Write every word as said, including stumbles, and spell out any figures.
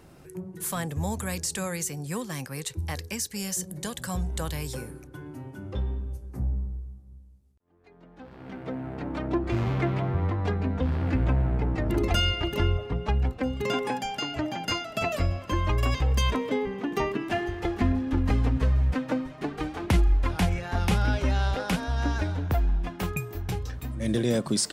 Find more great stories in your language at s b s dot com dot a u. Endelea kuisikia